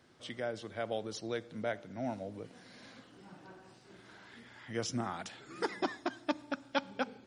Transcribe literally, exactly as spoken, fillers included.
You guys would have all this licked and back to normal, but I guess not.